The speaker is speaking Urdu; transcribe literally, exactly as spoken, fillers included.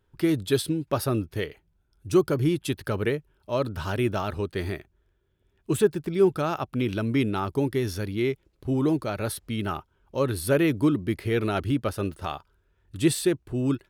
کے جسم پسند تھے، جو کبھی چتکبرے اور دھاری دار ہوتے ہیں۔ اسے تتلیوں کا اپنی لمبی ناکوں کے ذریعے پھولوں کا رس پینا اور زرِ گل بکھیرنا بھی پسند تھا، جس سے پھول